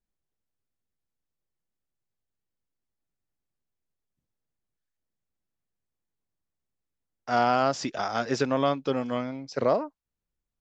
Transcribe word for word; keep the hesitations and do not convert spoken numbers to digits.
Ah, sí, ah, ese no lo han, no lo han cerrado.